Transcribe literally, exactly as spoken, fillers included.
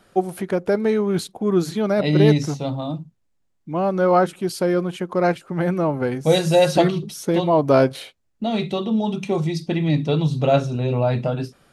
ovo fica até meio escurozinho, né? É Preto. isso, aham. Mano, eu acho que isso aí eu não tinha coragem de comer, não, velho. Pois é, só Sem, que sem to... maldade. Não, e todo mundo que eu vi experimentando, os brasileiros lá e tal, eles